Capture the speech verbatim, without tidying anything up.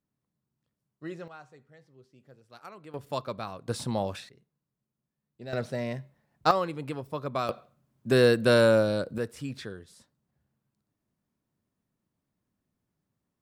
Reason why I say principal C, because it's like I don't give a fuck about the small shit. You know what I'm saying? I don't even give a fuck about the the the teachers.